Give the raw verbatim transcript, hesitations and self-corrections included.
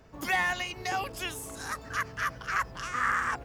Barely noticed.